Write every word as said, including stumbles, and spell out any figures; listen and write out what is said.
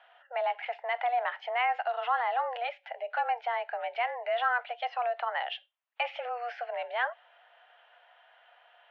Mais l'actrice Nathalie Martinez rejoint la longue liste des comédiens et comédiennes déjà impliqués sur le tournage. Et si vous vous souvenez bien,